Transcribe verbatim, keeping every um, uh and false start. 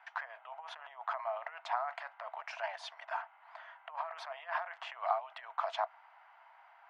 그의 노보슬리우카 마을을 장악했다고 주장했습니다. 또 하루 사이에 하르키우 아우디우카 자...